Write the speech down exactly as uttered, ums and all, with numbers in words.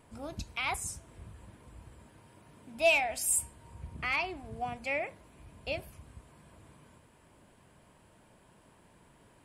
good as theirs. I wonder if